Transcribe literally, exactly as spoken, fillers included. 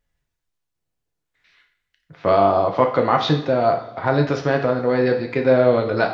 ففكر، معرفش انت هل انت سمعت عن الرواية دي قبل كده ولا لا.